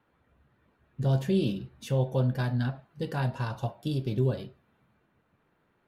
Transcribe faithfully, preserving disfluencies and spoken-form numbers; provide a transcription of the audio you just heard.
ดอทรีโชว์กลการนับด้วยการพาค็อกกี้ไปด้วย